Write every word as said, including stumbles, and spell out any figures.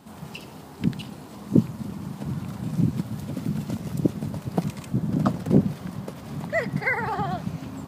Good girl.